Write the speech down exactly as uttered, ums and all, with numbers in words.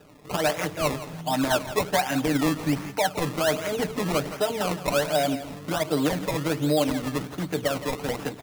color S on, on uh, Twitter, and then once we spotted Doug in the studio somewhere um, throughout the rest of this morning, we just tweeted down to a person.